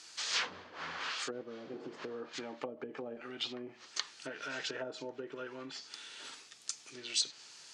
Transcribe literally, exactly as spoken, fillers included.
forever. I think since they were, you know, probably Bakelite originally. I actually have some old Bakelite ones. These are some